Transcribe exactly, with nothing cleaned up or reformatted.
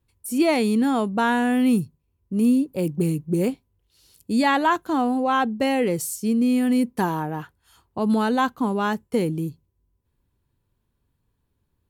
tí ẹ̀yin náà bá ń rìn ní ẹ̀gbẹ̀ẹ̀gbẹ́. Ìyá alákàn wá bẹ̀rẹ̀ sí ní rìn tààrà, ọmọ alákàn wá tẹ̀lé.